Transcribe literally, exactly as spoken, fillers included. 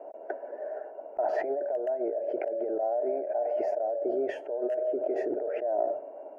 Ας είναι καλά οι αρχικαγκελάροι, αρχιστράτηγοι, στόλαρχοι και συντροφιά.